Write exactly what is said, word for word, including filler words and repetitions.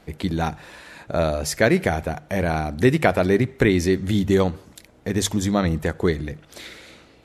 e chi l'ha uh, scaricata era dedicata alle riprese video ed esclusivamente a quelle.